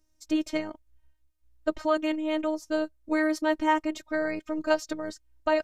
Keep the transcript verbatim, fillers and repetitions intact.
detail. The plugin handles the "Where is my package?" query from customers by